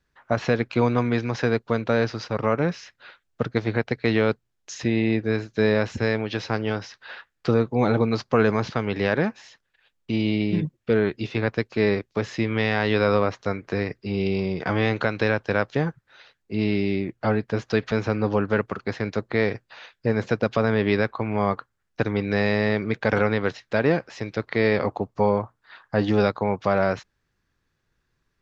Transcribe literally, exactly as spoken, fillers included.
hacer que uno mismo se dé cuenta de sus errores, porque fíjate que yo sí desde hace muchos años tuve como algunos problemas familiares y, Mm. pero, y fíjate que pues sí me ha ayudado bastante y a mí me encanta ir a terapia y ahorita estoy pensando volver porque siento que en esta etapa de mi vida como ac- terminé mi carrera universitaria, siento que ocupo ayuda como para